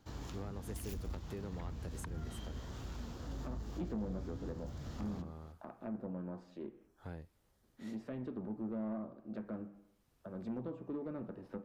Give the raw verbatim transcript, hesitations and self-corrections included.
上乗せするとかっていうのもあったりするんですかね。あ、いいと思いますよ、それも。あ、あ、あると思いますし、はい、実際にちょっと僕が若干あの地元の食堂がなんか手伝っ